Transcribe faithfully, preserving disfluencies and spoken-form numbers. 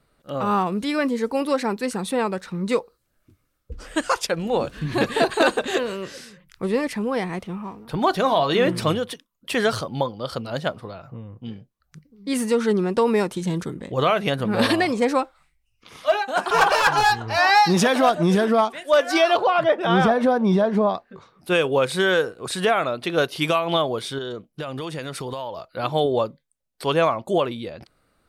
嗯、啊，我们第一个问题是工作上最想炫耀的成就。沉默。嗯，我觉得沉默也还挺好的。沉默挺好的，因为成就这确实很猛的，很难想出来。嗯嗯，意思就是你们都没有提前准备。我当然提前准备了。嗯、那你先说。你先说，你先说。我接着话干啥？你先说，你先说。对，我是是这样的，这个提纲呢，我是两周前就收到了，然后我昨天晚上过了一眼，